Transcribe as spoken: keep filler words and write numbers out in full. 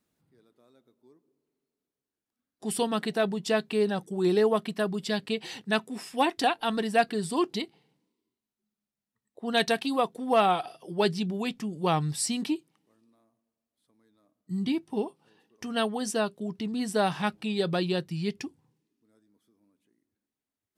kusoma kitabu chake na kuelewa kitabu chake na kufuata amri zake zote kunatakiwa kuwa wajibu wetu wa msingi. Ndipo tunaweza kutimiza haki ya baiati yetu.